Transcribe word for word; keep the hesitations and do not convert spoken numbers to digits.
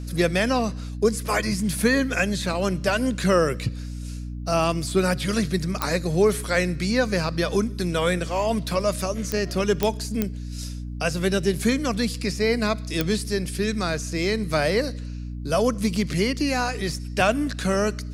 wir Männer uns mal diesen Film anschauen, Dunkirk. Ähm, so natürlich mit dem alkoholfreien Bier. Wir haben ja unten einen neuen Raum, toller Fernseher, tolle Boxen. Also wenn ihr den Film noch nicht gesehen habt, ihr müsst den Film mal sehen, weil laut Wikipedia ist Dunkirk